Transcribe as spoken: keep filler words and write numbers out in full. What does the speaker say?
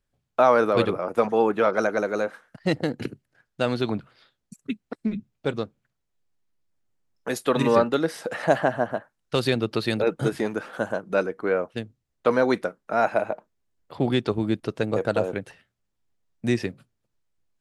Ah, verdad, Voy yo. verdad. Tampoco yo, hágala, hágala, hágala. Dame un segundo. Perdón. Dice, Estornudándoles. tosiendo, tosiendo. Ah, tosiendo. Dale, cuidado. Sí. Tome agüita. Ajá. Juguito, juguito tengo acá en la Epa, frente. Dice.